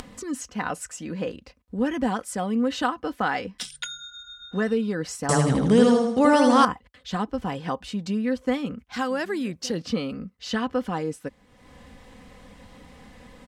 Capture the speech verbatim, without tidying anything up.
business tasks you hate? What about selling with Shopify? Whether you're selling a little or a lot, Shopify helps you do your thing, however you cha-ching. Shopify is the